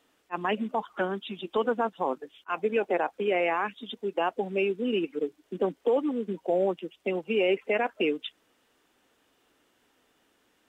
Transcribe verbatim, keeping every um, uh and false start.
a mais importante de todas as rodas. A biblioterapia é a arte de cuidar por meio do livro. Então, todos os encontros têm um viés terapêutico.